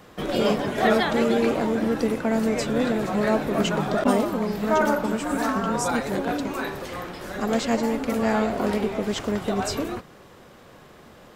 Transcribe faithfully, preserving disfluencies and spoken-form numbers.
এমনভাবে তৈরি করা হয়েছিল যেন ঘোড়াও প্রবেশ করতে পারে এবং ঘোড়া যখন প্রবেশ করে তখন স্লিপ না কাটে। আমরা শাহজাহানের কেল্লা অলরেডি প্রবেশ করে ফেলেছি।